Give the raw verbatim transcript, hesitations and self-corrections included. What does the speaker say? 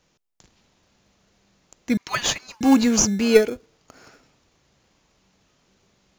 ты больше не будешь сбер